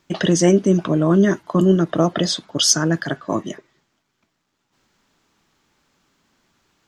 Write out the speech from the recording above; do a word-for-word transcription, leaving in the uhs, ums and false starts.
È presente in Polonia con una propria succursale a Cracovia.